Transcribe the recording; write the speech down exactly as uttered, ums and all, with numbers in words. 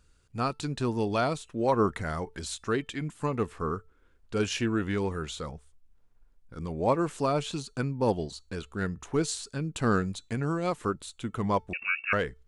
Not until the last water cow is straight in front of her does she reveal herself, and the water flashes and bubbles as Grim twists and turns in her efforts to come up with prey.